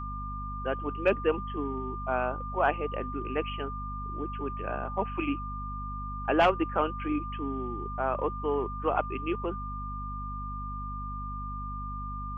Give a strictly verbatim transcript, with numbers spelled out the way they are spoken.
that would make them to uh, go ahead and do elections, which would uh, hopefully allow the country to uh, also draw up a new constitution